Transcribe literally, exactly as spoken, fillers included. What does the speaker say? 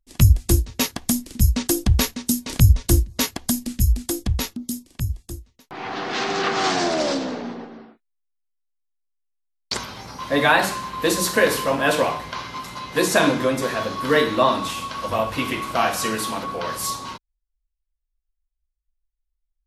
Hey guys, this is Chris from ASRock. This time we're going to have a great launch of our P fifty-five series motherboards.